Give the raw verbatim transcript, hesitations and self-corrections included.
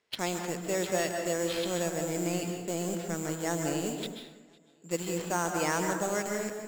trying to, there's a, there's sort of an innate thing from a young age that he saw the admirable order